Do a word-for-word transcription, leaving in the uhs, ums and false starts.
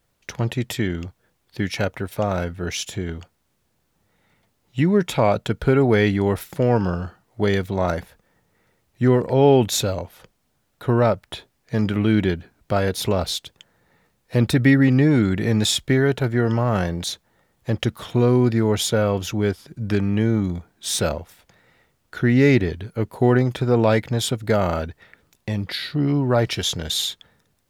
twenty-two through chapter five, verse two. You were taught to put away your former way of life, your old self, corrupt and deluded by its lust, and to be renewed in the spirit of your minds, and to clothe yourselves with the new self, created according to the likeness of God in true righteousness